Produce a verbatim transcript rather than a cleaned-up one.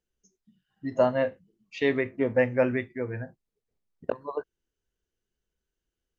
Bir tane şey bekliyor. Bengal bekliyor beni. Yanında da